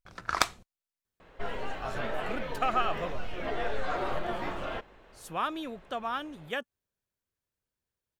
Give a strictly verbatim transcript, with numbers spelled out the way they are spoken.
अहं क्रुद्धः अभवम्। स्वामी उक्तवान् यत्